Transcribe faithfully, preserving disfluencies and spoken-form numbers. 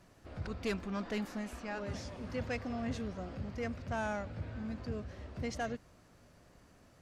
O tempo não tem influenciado? Pois, o tempo é que não ajuda. O tempo está muito... tem estado